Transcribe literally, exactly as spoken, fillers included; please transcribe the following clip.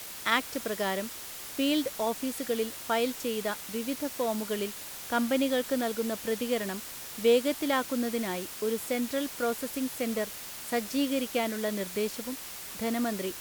act പ്രകാരം, field ഓഫീസുകളിൽ file ചെയ്ത വിവിധ ഫോമുകളിൽ കമ്പനികൾക്ക് നൽകുന്ന പ്രതികരണം വേഗത്തിലാക്കുന്നതിനായി ഒരു സെൻട്രൽ പ്രോസസ്സിംഗ് സെന്റർ സജ്ജീകരിക്കാനുള്ള നിർദ്ദേശവും ധനമന്ത്രി